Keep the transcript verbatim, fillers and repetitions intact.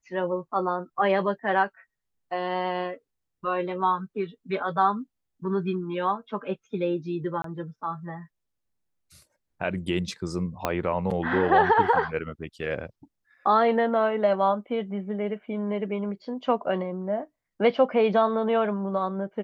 travel falan, Ay'a bakarak eee, böyle vampir bir adam bunu dinliyor. Çok etkileyiciydi bence bu sahne. Her genç kızın hayranı olduğu o vampir filmleri mi peki? Aynen öyle. Vampir dizileri, filmleri benim için çok önemli ve çok heyecanlanıyorum bunu anlatırken.